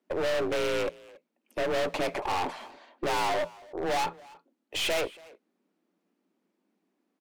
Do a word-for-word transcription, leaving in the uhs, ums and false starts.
will be, it will kick off. Now, what shape